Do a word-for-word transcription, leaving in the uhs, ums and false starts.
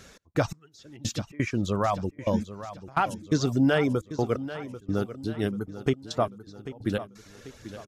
governments and institutions around the world, perhaps because of the name of the organisation, that you know, people start to populate.